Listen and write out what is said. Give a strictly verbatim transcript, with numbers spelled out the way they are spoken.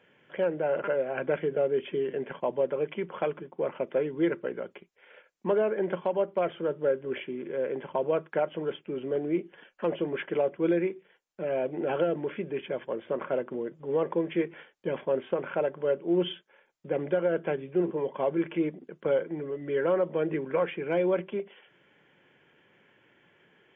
خیان دا هدف دا دی چې انتخابات دغه کې په خلکو کې ورخطایي ویره پیدا کړي. مګر انتخابات په هر صورت باید وشي. انتخابات که هر څومره ستونزمن وي هم څو مشکلات ولري هغه مفید دی چې افغانستان خلک ګومان کوم چې د افغانستان خلک باید اوس دغه تهدیدونو په مقابل کې په میړانه باندې ولاړ شي رای ورکړي